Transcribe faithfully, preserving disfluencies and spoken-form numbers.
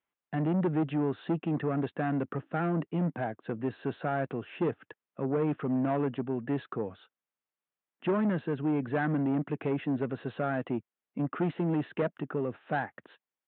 and individuals seeking to understand the profound impacts of this societal shift away from knowledgeable discourse. Join us as we examine the implications of a society increasingly skeptical of facts